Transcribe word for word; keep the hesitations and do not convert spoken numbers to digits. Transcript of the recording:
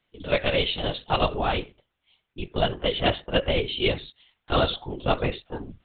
requereixes a l'aguait i plantejar estratègies a les contrarresten.